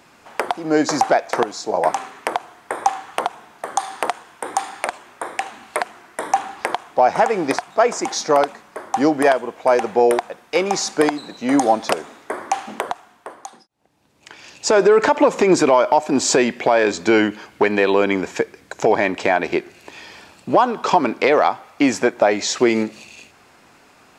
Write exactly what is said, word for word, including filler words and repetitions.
he moves his bat through slower. By having this basic stroke, you'll be able to play the ball at any speed that you want to. So there are a couple of things that I often see players do when they're learning the forehand counter hit. One common error is that they swing